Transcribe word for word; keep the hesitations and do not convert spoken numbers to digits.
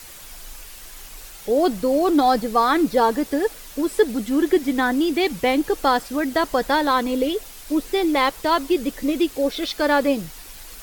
ओह् दो नौजवान जागत उस बजुर्ग जनानी दे बैंक पासवर्ड दा पता लाने लेई उसदे लैपटाप गी दिक्खने दी कोशश करा दे न।